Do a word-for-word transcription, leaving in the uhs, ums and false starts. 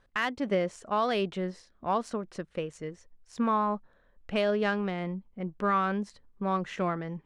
Add to this all ages, all sorts of faces, small, pale young men, and bronzed, longshoremen.